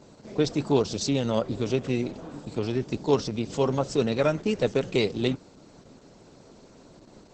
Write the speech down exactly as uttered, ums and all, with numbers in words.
questi corsi siano i cosiddetti, i cosiddetti corsi di formazione garantita, perché le